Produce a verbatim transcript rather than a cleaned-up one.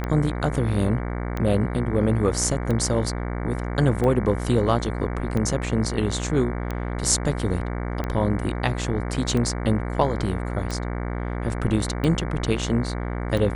On the other hand, men and women who have set themselves with unavoidable theological preconceptions, it is true, to speculate upon the actual teachings and quality of Christ, have produced interpretations that have